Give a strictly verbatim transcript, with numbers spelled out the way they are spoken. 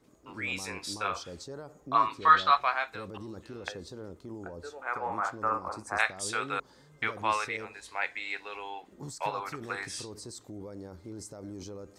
reasons stuff. Um, first off, I have the I don't have all my stuff unpacked, so the build quality on this might be a little all over the place.